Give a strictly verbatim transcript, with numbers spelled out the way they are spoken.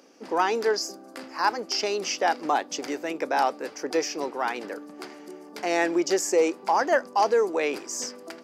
Grinders haven't changed that much if you think about the traditional grinder. And we just say, are there other ways